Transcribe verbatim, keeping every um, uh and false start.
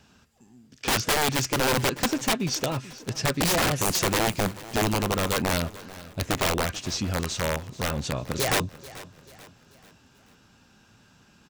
Because then you just get a little bit, because it's heavy stuff. It's heavy yes. stuff, and so then you can do a little bit of it now. I think I'll watch to see how this all rounds off. It's yeah. fun.